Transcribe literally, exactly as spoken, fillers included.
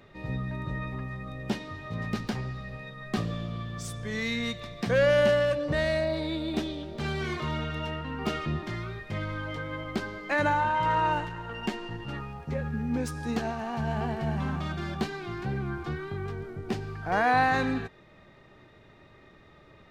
Speak her name, and I get misty eyed, and